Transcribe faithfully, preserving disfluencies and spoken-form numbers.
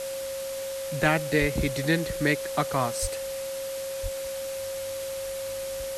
That day he didn't make a cast.